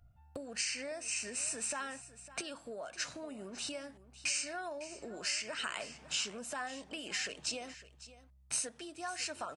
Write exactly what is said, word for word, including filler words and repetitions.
五池十四三，地火冲云天，石龙五十海，群山立水间。此壁雕是仿